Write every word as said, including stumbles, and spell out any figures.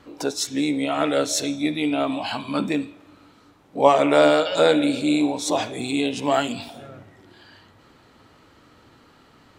तस्लीम अला सय्यदिना मुहम्मदिन व अला आलिहि व सहबिहि अजमाइन।